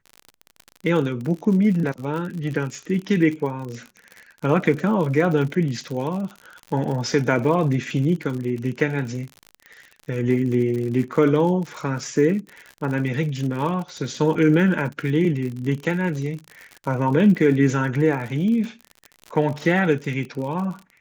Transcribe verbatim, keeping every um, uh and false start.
Et on a beaucoup mis de l'avant l'identité québécoise. Alors que quand on regarde un peu l'histoire, on, on s'est d'abord défini comme les, les Canadiens. Euh, Les, les- les colons français en Amérique du Nord se sont eux-mêmes appelés les, les Canadiens. Avant même que les Anglais arrivent, conquièrent le territoire